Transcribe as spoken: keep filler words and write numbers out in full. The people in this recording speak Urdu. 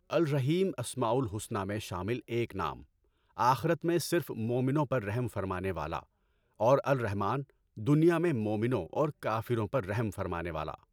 الرحیم اسماء الحسنی میں شامل ایک نام، آخرت میں صرف مومنوں پر رحم فرمانے والا، اور الرحمٰن، دنیا میں مومنوں اور کافروں پر رحم فرمانے والا۔